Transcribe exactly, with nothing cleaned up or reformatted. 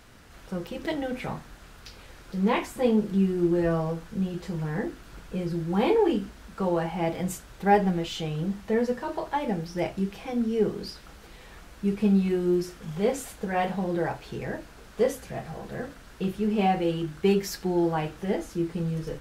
So keep it neutral. The next thing you will need to learn is when we go ahead and thread the machine, there's a couple items that you can use. You can use this thread holder up here, this thread holder. If you have a big spool like this, you can use it